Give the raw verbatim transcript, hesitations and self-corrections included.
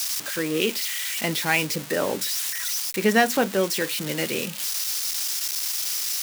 create and trying to build, because that's what builds your community.